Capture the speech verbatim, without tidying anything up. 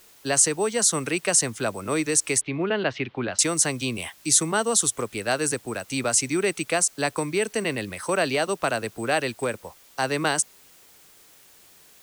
Las cebollas son ricas en flavonoides que estimulan la circulación sanguínea, y sumado a sus propiedades depurativas y diuréticas, la convierten en el mejor aliado para depurar el cuerpo. Además,